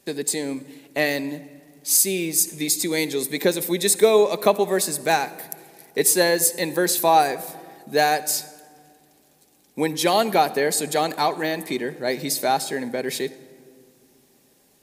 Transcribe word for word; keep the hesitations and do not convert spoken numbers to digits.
to the tomb and sees these two angels. Because if we just go a couple verses back, it says in verse five that when John got there, so John outran Peter, right? He's faster and in better shape.